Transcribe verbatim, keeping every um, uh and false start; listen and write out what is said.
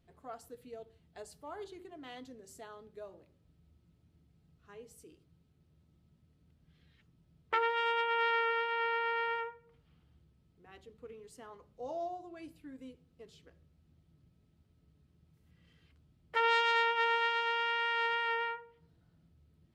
across the field, as far as you can imagine the sound going. High C. Imagine putting your sound all the way through the instrument.